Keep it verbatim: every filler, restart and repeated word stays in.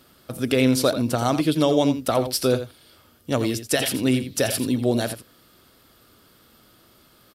of the game and let them down, because no one doubts that, you know, he has definitely, definitely won everything.